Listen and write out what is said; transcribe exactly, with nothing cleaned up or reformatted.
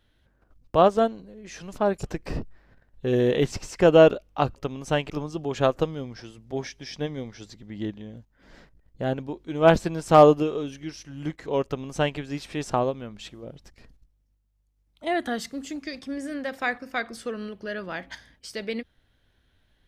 Bazen şunu fark ettik. Ee, eskisi kadar aklımızı sanki aklımızı boşaltamıyormuşuz, boş düşünemiyormuşuz gibi geliyor. Yani bu üniversitenin sağladığı özgürlük ortamını sanki bize hiçbir şey sağlamıyormuş gibi artık. Evet aşkım, çünkü ikimizin de farklı farklı sorumlulukları var. İşte benim